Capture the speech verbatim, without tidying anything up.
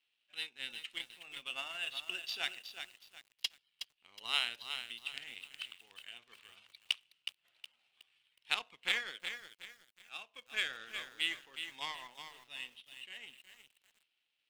In the twinkling of an eye, a split second. Our lives will be changed forever, brother. How prepared, how prepared are we for tomorrow for things to change?